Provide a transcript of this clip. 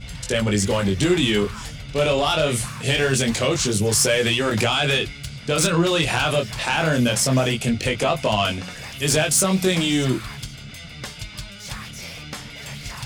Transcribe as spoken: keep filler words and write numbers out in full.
understand what he's going to do to you. But a lot of hitters and coaches will say that you're a guy that doesn't really have a pattern that somebody can pick up on. Is that something you